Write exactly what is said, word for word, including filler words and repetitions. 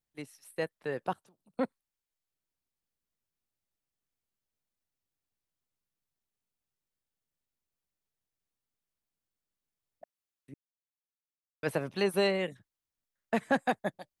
les sucettes euh, partout. Ben, ça fait plaisir.